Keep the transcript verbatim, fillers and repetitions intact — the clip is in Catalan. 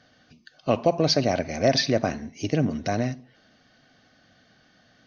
El poble s'allarga vers llevant i tramuntana.